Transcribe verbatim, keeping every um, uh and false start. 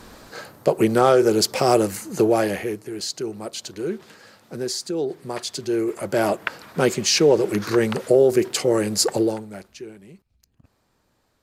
But we know that as part of the way ahead, there is still much to do. And there's still much to do about making sure that we bring all Victorians along that journey.